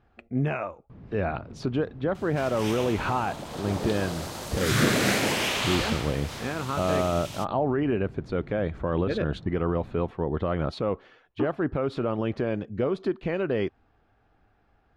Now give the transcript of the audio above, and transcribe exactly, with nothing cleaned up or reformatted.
No. Yeah. So Je- Jeffrey had a really hot LinkedIn take recently. Yeah, yeah hot uh, take. I'll read it if it's okay for our listeners to get a real feel for what we're talking about. So Jeffrey posted on LinkedIn, ghosted candidate